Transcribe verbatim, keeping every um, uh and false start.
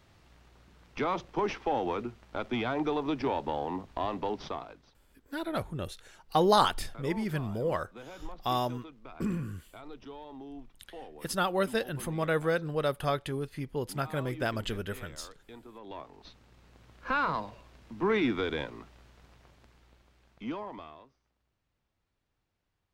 Just push forward at the angle of the jawbone on both sides. I don't know. Who knows? A lot. Maybe even more. Um, it's not worth it. And from what I've read and what I've talked to with people, it's not going to make that much of a difference. Into the lungs. How? Breathe it in. Your mouth.